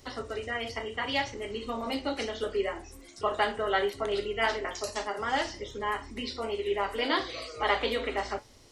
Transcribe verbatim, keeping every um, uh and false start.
las autoridades sanitarias en el mismo momento que nos lo pidan. Por tanto, la disponibilidad de las Fuerzas Armadas es una disponibilidad plena para aquello que las